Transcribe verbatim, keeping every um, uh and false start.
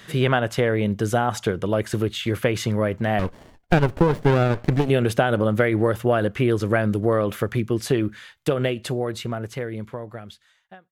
humanitarian disaster, the likes of which you're facing right now. And of course, there are completely understandable and very worthwhile appeals around the world for people to donate towards humanitarian programs.